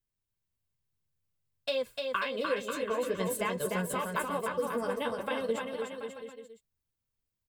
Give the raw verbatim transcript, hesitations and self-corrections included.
If, if I knew there's two girls that have been stabbed those on top, I'd probably let them know. If I knew there's